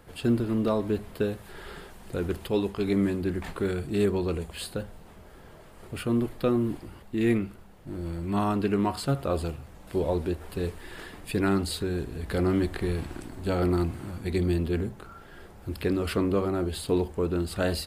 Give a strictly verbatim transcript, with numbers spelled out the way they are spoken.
Чындыгында албетте бир толук эгемендүүлүккө ээ боло элекпиз да. Ошондуктан эң маанилүү максат азыр бул албетте финансы, экономика жагынан эгемендүүлүк. Анткени ошондо гана биз толук бойдон саясий